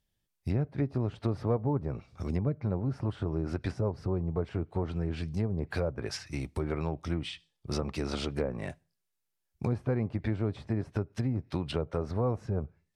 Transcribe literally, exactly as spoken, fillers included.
Я ответил, что свободен, внимательно выслушал и записал в свой небольшой кожаный ежедневник адрес и повернул ключ в замке зажигания. Мой старенький Peugeot четыреста три тут же отозвался,